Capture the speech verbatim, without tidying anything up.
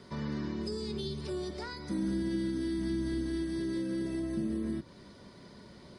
海深く